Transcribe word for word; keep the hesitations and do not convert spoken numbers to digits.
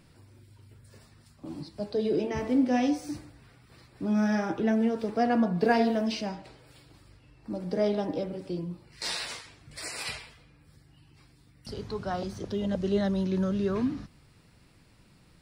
Patuyuin natin guys. Mga ilang minuto para mag-dry lang siya. Mag-dry lang everything. So ito guys, ito yung nabili naming linoleum.